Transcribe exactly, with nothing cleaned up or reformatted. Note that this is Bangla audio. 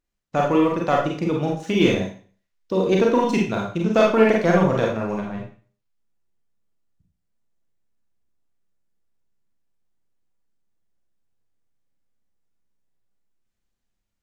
তার পরিবর্তে তার দিক থেকে মুখ ফিরিয়ে নেয়। তো এটা তো উচিত না। কিন্তু তারপরে এটা কেন ঘটে আপনার মনে হয়?